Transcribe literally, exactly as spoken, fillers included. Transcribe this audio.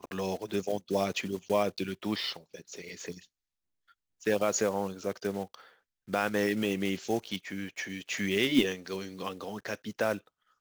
Alors, devant toi, tu le vois, tu le touches, en fait. C'est, c'est, c'est rassurant, exactement. Bah, mais, mais, mais il faut que tu, tu, tu aies un, gr- un grand capital.